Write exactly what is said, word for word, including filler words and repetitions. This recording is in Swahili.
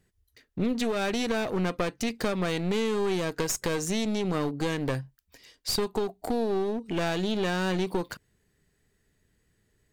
Mji wa Lira unapatika maeneo ya kaskazini mwa Uganda. Soko kuu la Lira liko